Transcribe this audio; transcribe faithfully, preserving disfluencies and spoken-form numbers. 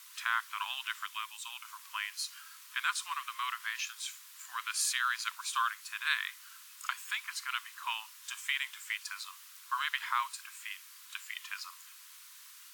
attacked on all different levels, all different planes. And that's one of the motivations for this series that we're starting today. I think it's going to be called Defeating Defeatism, or maybe How to Defeat Defeatism.